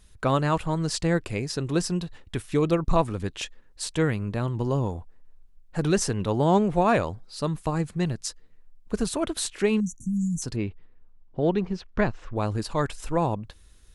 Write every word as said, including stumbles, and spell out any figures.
gone out on the staircase and listened to Fyodor Pavlovitch stirring down below. Had listened a long while, some five minutes, with a sort of strange curiosity, holding his breath while his heart throbbed,